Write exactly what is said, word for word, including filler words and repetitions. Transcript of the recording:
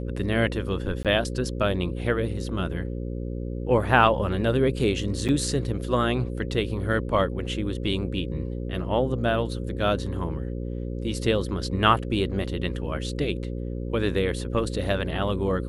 with the narrative of Hephaestus binding Hera, his mother, or how, on another occasion, Zeus sent him flying for taking her part when she was being beaten, and all the battles of the gods in Homer. These tales must not be admitted into our state, whether they are supposed to have an allegorical